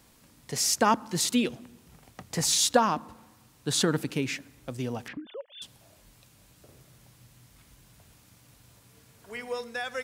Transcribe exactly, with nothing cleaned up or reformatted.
to stop the steal, to stop the certification of the election. We will never